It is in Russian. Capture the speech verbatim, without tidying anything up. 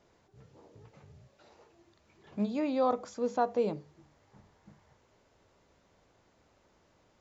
нью йорк с высоты